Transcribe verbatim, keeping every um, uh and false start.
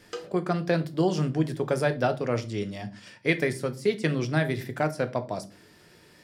Такой контент должен будет указать дату рождения. Этой соцсети нужна верификация по паспорту.